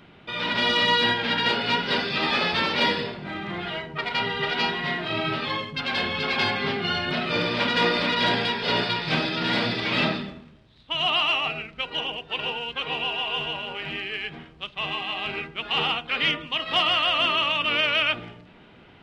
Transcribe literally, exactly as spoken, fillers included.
Salve patria immortale,